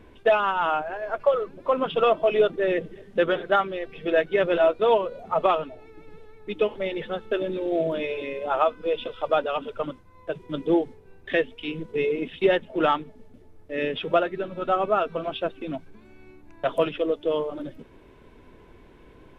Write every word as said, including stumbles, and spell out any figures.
הכל, כל מה שלא יכול להיות לבן אדם בשביל להגיע ולעזור, עברנו. פתאום נכנס אלינו הרב של חב"ד, הרב של קטמנדו חזקי, והפתיע את כולם, שהוא בא להגיד לנו תודה רבה על כל מה שעשינו. אתה יכול לשאול אותו,